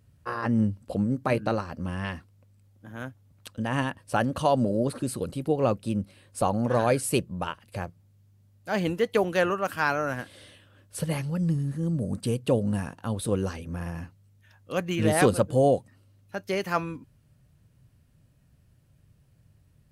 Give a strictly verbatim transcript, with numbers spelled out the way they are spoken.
อันผมไปตลาดมานะฮะนะฮะสันคอหมูคือส่วนที่พวกเรากินสองร้อยสิบบาทครับก็เห็นเจ๊จงแกลดราคาแล้วนะฮะแสดงว่าเนื้อหมูเจ๊จงอ่ะเอาส่วนไหล่มาก็ดีแล้วส่วนสะโพกถ้าเจ๊ทำ